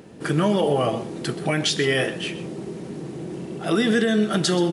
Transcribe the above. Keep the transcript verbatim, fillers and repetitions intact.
Canola oil to quench the edge. I leave it in until